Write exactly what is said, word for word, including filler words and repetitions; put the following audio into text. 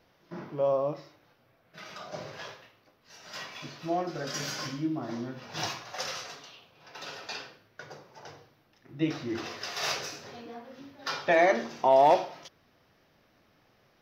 plus small bracket three minus, देखिए tan of